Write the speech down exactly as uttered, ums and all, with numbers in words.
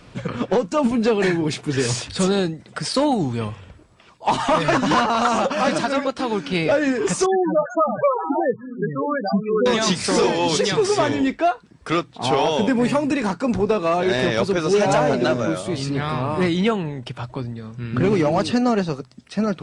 어떤 분장을 해보고 싶으세요? 저는 그 소우요. 아, 네. 아니, 자전거 타고 이렇게. 아니, 소우가. 소우에 직소. 십구 금 아닙니까? 그렇죠. 아, 근데 뭐 네. 형들이 가끔 보다가 이렇게 네, 옆에서, 옆에서 살짝 봤나봐요. 볼 수 있으니까. 네, 인형 이렇게 봤거든요. 음. 그리고 영화 채널에서 채널